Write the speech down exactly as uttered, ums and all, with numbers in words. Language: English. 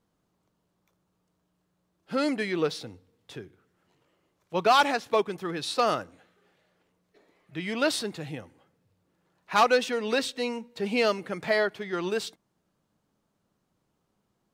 Whom do you listen to? Well, God has spoken through His Son. Do you listen to Him? How does your listening to Him compare to your listening